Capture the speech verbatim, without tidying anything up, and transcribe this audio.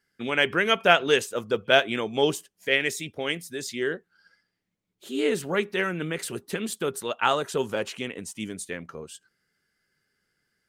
And when I bring up that list of the bet, you know, most fantasy points this year, he is right there in the mix with Tim Stützle, Alex Ovechkin, and Steven Stamkos.